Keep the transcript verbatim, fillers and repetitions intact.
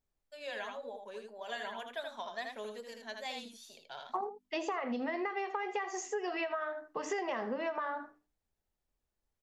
个月，然后我回国了，然后正好那时候就跟他在一起了。哦，等一下，你们那边放假是四个月吗？不是两个月吗？